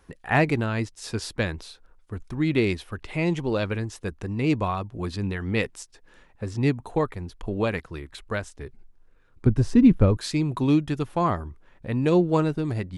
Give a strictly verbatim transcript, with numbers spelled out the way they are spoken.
agonized suspense for three days for tangible evidence that the nabob was in their midst, as Nib Corkins poetically expressed it. But the city folks seemed glued to the farm, and no one of them had